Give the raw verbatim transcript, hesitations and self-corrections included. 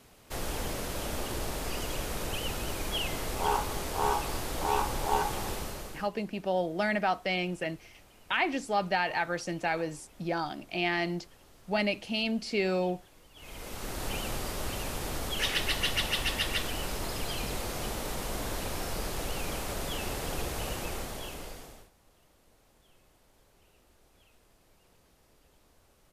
Helping people learn about things. And I just loved that ever since I was young. And when it came to